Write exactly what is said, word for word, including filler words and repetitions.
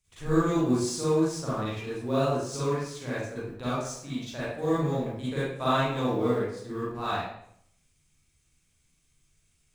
Turtle was so astonished as well as so distressed at the duck's speech that for a moment he could find no words to reply.